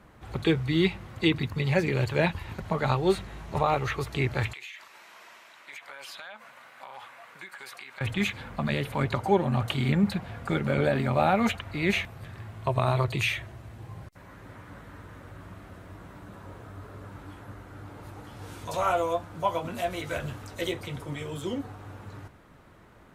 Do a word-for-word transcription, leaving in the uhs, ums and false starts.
a többi építményhez, illetve hát magához, a városhoz képest is. És persze a bükkhöz képest is, amely egyfajta koronaként körbeöleli a várost és a várat is. A vár a maga nemében egyébként kuriózum,